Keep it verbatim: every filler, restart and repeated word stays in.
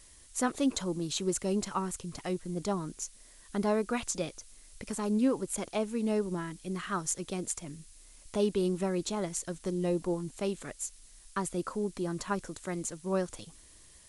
Something told me she was going to ask him to open the dance, and I regretted it because I knew it would set every nobleman in the house against him, they being very jealous of the low-born favourites, as they called the untitled friends of royalty.